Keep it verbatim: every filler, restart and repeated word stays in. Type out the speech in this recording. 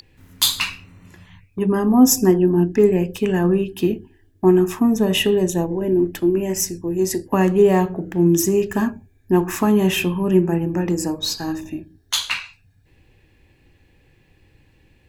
Jumamosi na Jumapili ya kila wiki, wanafunzi wa shule za bweni hutumia siku hizi kwa ajili ya kupumzika na kufanya shughuli mbalimbali za usafi.